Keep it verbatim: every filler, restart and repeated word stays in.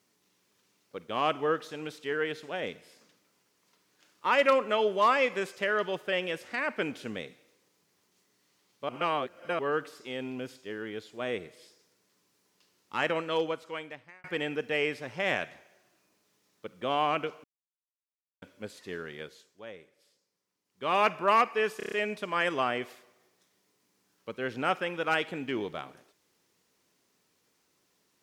But God works in mysterious ways. I don't know why this terrible thing has happened to me, but God works in mysterious ways. I don't know what's going to happen in the days ahead, but God works in mysterious ways. God brought this into my life, but there's nothing that I can do about it.